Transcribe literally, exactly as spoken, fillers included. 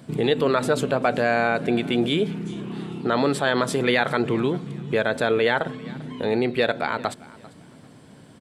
Ini tunasnya sudah pada tinggi-tinggi, namun saya masih liarkan dulu biar aja liar. Yang ini biar ke atas.